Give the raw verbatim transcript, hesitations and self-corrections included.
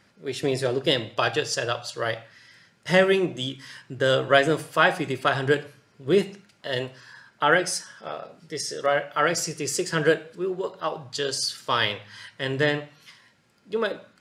which means you're looking at budget setups, right? Pairing the, the Ryzen five fifty-five hundred with an R X, uh, this R X sixty-six hundred will work out just fine. And then you might